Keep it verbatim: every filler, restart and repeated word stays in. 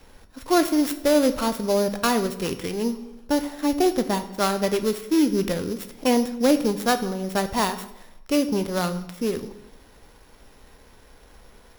Of course, it is barely possible that I was daydreaming, but I think the facts are that it was she who dozed, and, waking suddenly as I passed, gave me the wrong cue.